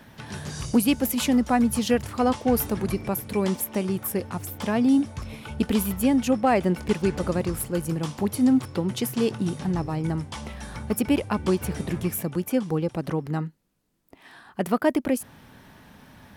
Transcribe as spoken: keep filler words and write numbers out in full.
Музей, посвященный памяти жертв Холокоста, будет построен в столице Австралии. И президент Джо Байден впервые поговорил с Владимиром Путиным, в том числе и о Навальном. А теперь об этих и других событиях более подробно. Адвокаты просили...